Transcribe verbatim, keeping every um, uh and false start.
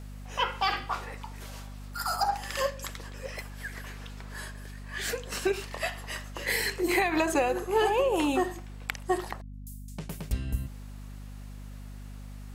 Jävla söt. Hej!